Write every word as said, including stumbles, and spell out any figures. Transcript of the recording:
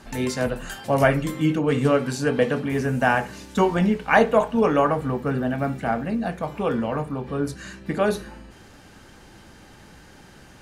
place, or, or why don't you eat over here, this is a better place than that. So when you, I talk to a lot of locals whenever I'm traveling. I talk to a lot of locals because